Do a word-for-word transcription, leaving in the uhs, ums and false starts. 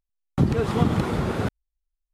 Yes, one.